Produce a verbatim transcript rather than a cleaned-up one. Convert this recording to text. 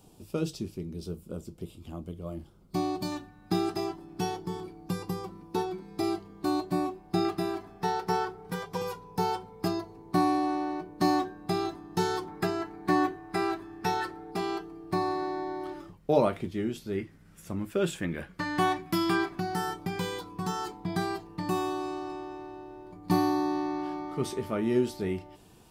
the first two fingers of, of the picking hand be going. Or I could use the thumb and first finger. Of course, if I use the